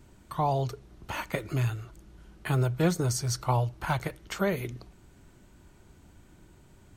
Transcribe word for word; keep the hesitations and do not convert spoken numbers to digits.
called Packetmen, and the business is called Packet Trade.